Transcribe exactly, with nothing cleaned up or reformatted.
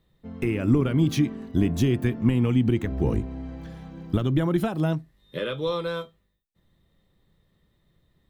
E allora amici, leggete meno libri che puoi. La dobbiamo rifarla? Era buona?